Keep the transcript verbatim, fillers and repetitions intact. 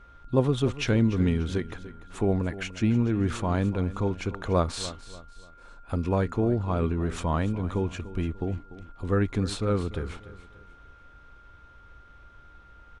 Lovers of chamber music form an extremely refined and cultured class, and like all highly refined and cultured people, are very conservative.